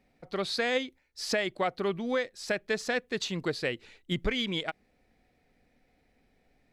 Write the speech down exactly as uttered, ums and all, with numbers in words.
quattro sei sei quattro due sette sette cinque sei. I primi